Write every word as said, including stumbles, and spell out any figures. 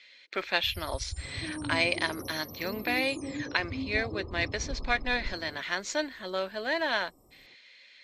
professionals. I am Anne Ljungberg. I'm here with my business partner, Helena Hansen. Hello, Helena.